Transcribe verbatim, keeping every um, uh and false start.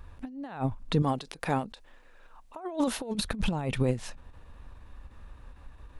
"And now," demanded the Count, "are all the forms complied with?"